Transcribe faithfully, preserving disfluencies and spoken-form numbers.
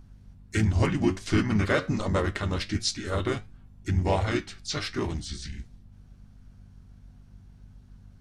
In Hollywood-Filmen retten Amerikaner stets die Erde, in Wahrheit zerstören sie sie.